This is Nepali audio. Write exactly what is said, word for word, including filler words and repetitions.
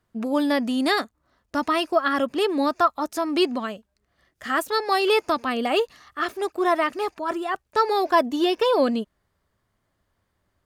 बोल्न दिइनँ? तपाईँको आरोपले म त अचम्भित भएँ। खासमा मैले तपाईँलाई आफ्नो कुरा राख्ने पर्याप्त मौका दिएकै हो नि।